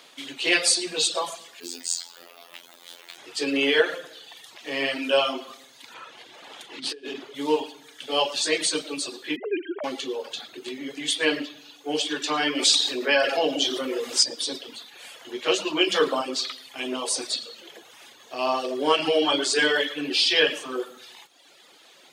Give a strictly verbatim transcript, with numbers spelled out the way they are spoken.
You can't see this stuff because it's it's in the air. And um, he said you will develop the same symptoms of the people you're going to all the time. If you, if you spend most of your time in, in bad homes, you're going to get the same symptoms. And because of the wind turbines, I am now sensitive. Uh, the one home I was there in the shed for